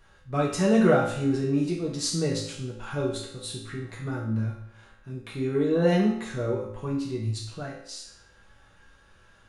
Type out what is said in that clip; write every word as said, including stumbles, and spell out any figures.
By telegraph he was immediately dismissed from the post of Supreme Commander and Krylenko appointed in his place.